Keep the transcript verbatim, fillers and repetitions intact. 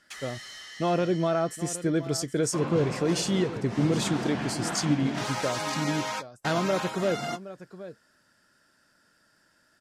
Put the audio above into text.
No a Radek má rád ty styly, prostě, které jsou takové rychlejší, jako ty boomer shootery, prostě střílí, utíká, střílí. A já mám rád takové, mám rád takové